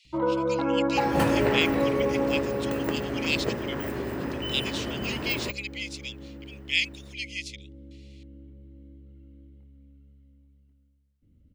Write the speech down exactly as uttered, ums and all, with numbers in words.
সকল হোটেল বোধহয় ব্যাংক কর্মীদের কাজের জন্য পাবো বলে আশা করিনি, কিন্তু তাদের সবাইকেই সেখানে পেয়েছিলাম এবং ব্যাংকও খুলে গিয়েছিল।